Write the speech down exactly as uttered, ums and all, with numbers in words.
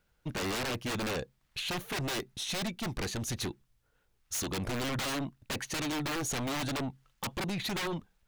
തയ്യാറാക്കിയതിന് chef എന്നെ ശരിക്കും പ്രശംസിച്ചു. സുഗന്ധങ്ങളുടെയും ടെക്സ്ചറുകളുടെയും സംയോജനം അപ്രതീക്ഷിതവും